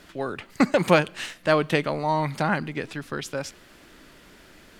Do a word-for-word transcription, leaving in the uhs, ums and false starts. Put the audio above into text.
word. But that would take a long time to get through First Thessalonians.